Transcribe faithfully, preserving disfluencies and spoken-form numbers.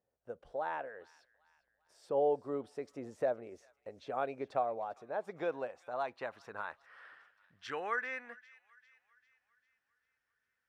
The Platters, soul group sixties and seventies, and Johnny Guitar Watson. That's a good list. I like Jefferson High. Jordan